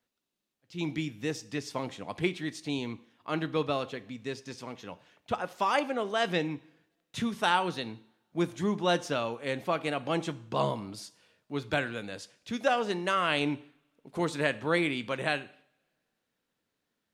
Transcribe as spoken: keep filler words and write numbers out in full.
a team be this dysfunctional, a Patriots team under Bill Belichick be this dysfunctional. five and eleven, two thousand with Drew Bledsoe and fucking a bunch of bums was better than this. two thousand nine, of course, it had Brady, but it had